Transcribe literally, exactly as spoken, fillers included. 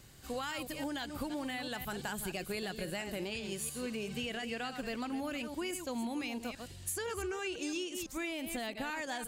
White, una comunella fantastica, quella presente negli studi di Radio Rock per Marmore in questo momento. Sono con noi gli Sprint, Carla